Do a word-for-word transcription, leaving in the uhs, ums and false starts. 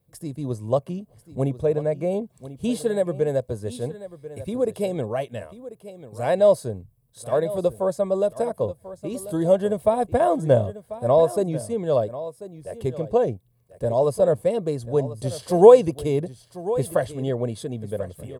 If he was lucky when he played in that game, he should have never been in that position. If he would have came in right now, Zion Nelson, starting for the first time at left tackle, he's three hundred five pounds now. Then all of a sudden you see him and you're like, that kid can play. Then all of a sudden our fan base would destroy the kid his freshman year when he shouldn't even been on the field.